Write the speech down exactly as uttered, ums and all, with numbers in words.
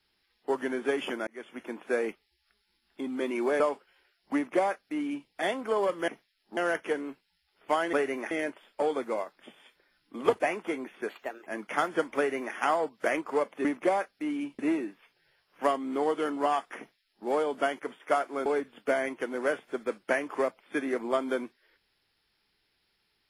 organization, I guess we can say, in many ways. So we've got the Anglo-American finance look the banking system and contemplating how bankrupt it is. We've got the it is from Northern Rock, Royal Bank of Scotland, Lloyds Bank, and the rest of the bankrupt City of London.